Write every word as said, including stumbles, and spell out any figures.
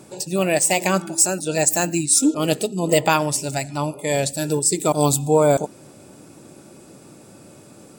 Puis nous, on a cinquante pour cent du restant des sous. On a toutes nos dépenses, là. Donc, euh, c'est un dossier qu'on se bat. Euh,